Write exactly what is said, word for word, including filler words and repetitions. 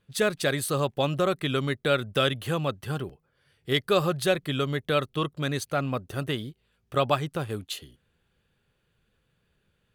ହଜାର ଚାରିଶହ ପନ୍ଦର କିଲୋମିଟର ଦୈର୍ଘ୍ୟ ମଧ୍ୟରୁ ଏକ ହଜାର କିଲୋମିଟର ତୁର୍କମେନିସ୍ତାନ ମଧ୍ୟ ଦେଇ ପ୍ରବାହିତ ହେଉଛି ।